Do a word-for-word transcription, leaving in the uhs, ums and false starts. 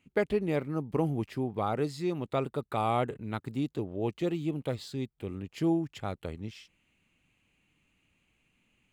پٮ۪ٹھٕ نیرنہٕ برٛونٛہہ وٕچھِو وارٕ زِ مُتعلقہٕ کارڈ، نقدی، تہٕ ووچر یِم تۄہہِ سۭتۍ تُلٕنۍ چھِو چھا تۄہہِ نِش۔